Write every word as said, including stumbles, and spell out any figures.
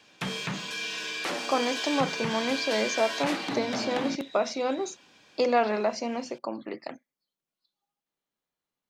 Con este matrimonio se desatan tensiones y pasiones, y las relaciones se complican.